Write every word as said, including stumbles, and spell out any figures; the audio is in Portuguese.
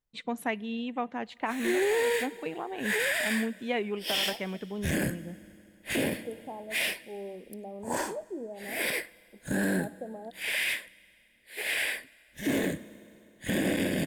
gente consegue ir voltar de carro tranquilamente. É muito... E aí, o litoral daqui é muito bonito, amiga. Você fala, tipo, não no dia, né? Tipo, na semana.